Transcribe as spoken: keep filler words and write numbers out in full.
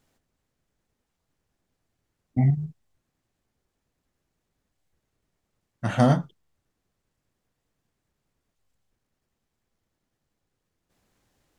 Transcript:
Mm. Ajá.